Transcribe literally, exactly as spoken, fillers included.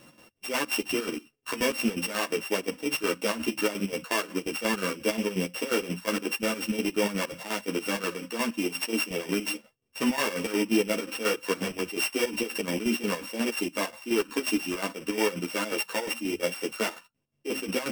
Job security. Promotion in job is like a picture of donkey dragging a cart with its owner and dangling a carrot in front of its nose, maybe going on the path of its owner, but donkey is chasing an illusion. Tomorrow there will be another carrot for him, which is still just an illusion or fantasy thought. Fear pushes you out the door and desires calls to you as the trap. If the donkey